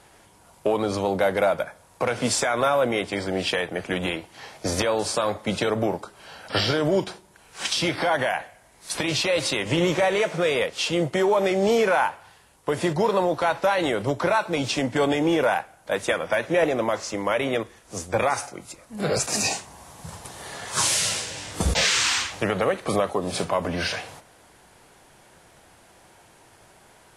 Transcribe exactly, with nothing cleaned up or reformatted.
Он из Волгограда. Профессионалами этих замечательных людей сделал Санкт-Петербург. Живут в Чикаго. Встречайте, великолепные чемпионы мира по фигурному катанию, двукратные чемпионы мира. Татьяна Татьмянина, Максим Маринин. Здравствуйте. Здравствуйте. Ребят, давайте познакомимся поближе.